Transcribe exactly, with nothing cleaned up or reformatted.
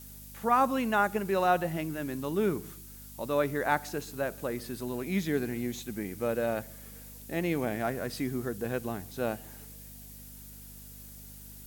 Probably not going to be allowed to hang them in the Louvre, although I hear access to that place is a little easier than it used to be. But uh, anyway, I, I see who heard the headlines. Uh,